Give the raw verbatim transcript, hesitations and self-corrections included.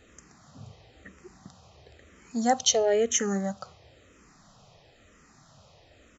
Я пчела, я человек.